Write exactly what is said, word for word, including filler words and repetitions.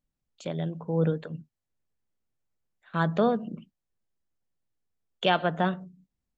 चलन खोर हो तुम। हाँ तो क्या पता।